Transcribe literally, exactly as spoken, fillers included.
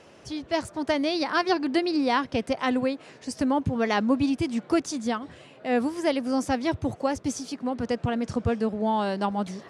Super spontané, il y a un virgule deux milliard qui a été alloué justement pour la mobilité du quotidien. Euh, vous, vous allez vous en servir pourquoi spécifiquement, peut-être pour la métropole de Rouen-Normandie?